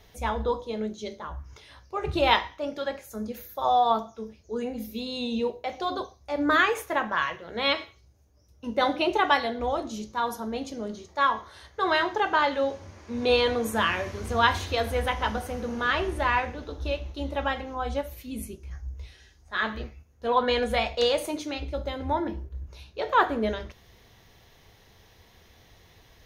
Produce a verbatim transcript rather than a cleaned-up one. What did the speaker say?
do que no digital. Porque tem toda a questão de foto, o envio, é todo, é mais trabalho, né? Então, quem trabalha no digital, somente no digital, não é um trabalho menos árduo. Eu acho que às vezes acaba sendo mais árduo do que quem trabalha em loja física, sabe? Pelo menos é esse sentimento que eu tenho no momento. E eu tava atendendo aqui.